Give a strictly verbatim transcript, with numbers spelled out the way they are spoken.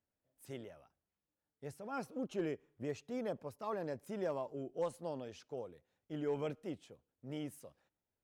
ciljeva. Jeste vas učili vještine postavljanja ciljeva u osnovnoj školi ili u vrtiću? Nisu.